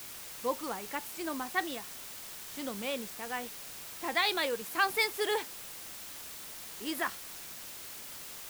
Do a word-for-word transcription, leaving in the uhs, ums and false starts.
僕はイカツチの正宮、主の命に従いただいまより参戦する。いざ